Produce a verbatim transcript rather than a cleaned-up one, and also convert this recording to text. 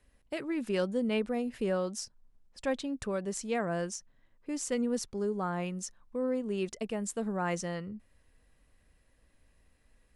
It revealed the neighboring fields, stretching toward the Sierras, whose sinuous blue lines were relieved against the horizon.